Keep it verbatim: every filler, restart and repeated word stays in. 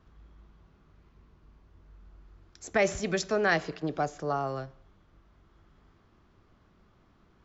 спасибо что нафиг не послала